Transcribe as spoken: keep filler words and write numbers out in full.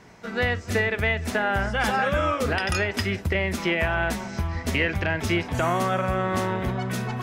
De cerveza, ¡salud! Las resistencias y el transistor.